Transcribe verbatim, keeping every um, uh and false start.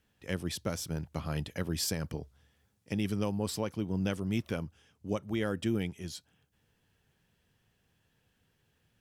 every specimen, behind every sample. And even though most likely we'll never meet them, what we are doing is